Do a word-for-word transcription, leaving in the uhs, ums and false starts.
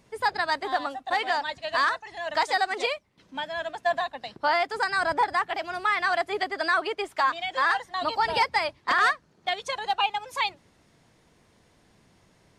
सतरा बार तिथं मग कशाला म्हणजे माझा नवरा मस्त धडधाकट आहे. होय तुझा नवरा धडधाकट आहे म्हणून माझ्या नवऱ्याचं इथं तिथं नाव घेतीस का? मग कोण घेतय? त्या विचारू त्या बाईना म्हणून साईन